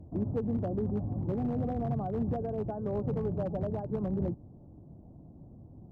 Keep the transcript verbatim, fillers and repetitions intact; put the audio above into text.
बीस के दिन पहले थी, लेकिन मैंने भाई मैंने मालूम किया अगर एक आध लोगों से तो चला कि आज ये मंजिल